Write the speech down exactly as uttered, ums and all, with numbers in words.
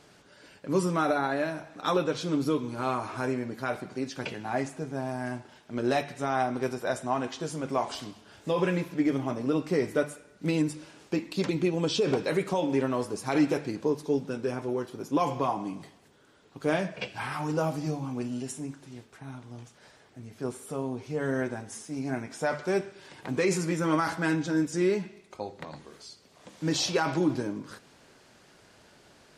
Und wo ist Maraia? Alle der Schulen sagen, ja, Harry, wie mir Karfi Plitsch, kann ihr nice to them, and man leckt sein, man geht das Essen Honig, stüssen mit Lakschen. Nobody needs to be given honey. Little kids, that means keeping people meshibit. Every cult leader knows this. How do you get people? It's called, they have a word for this, love bombing. Okay? Ah, we love you, and we're listening to your problems, and you feel so heard and seen and accepted. And this is wie man macht Menschen in sie? Cult numbers. Mishiabudim.